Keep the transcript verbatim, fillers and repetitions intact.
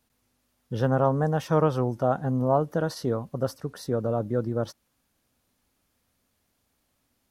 Generalment això resulta en l'alteració o destrucció de la biodiversitat.